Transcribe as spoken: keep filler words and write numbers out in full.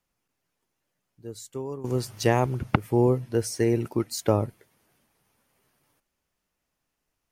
The store was jammed before the sale could start.